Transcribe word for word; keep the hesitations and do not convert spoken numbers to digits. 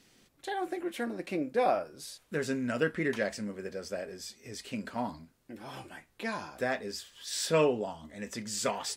Which I don't think Return of the King does. There's another Peter Jackson movie that does that, is, is King Kong. Oh my God. That is so long, and it's exhausting.